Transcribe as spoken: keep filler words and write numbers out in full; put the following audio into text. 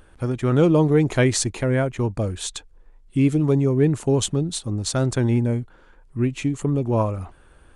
so that you are no longer in case to carry out your boast, even when your reinforcements on the Santo Nino reach you from La Guardia.